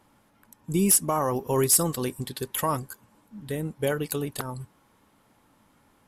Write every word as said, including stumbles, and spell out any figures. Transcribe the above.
These burrow horizontally into the trunk, then vertically down.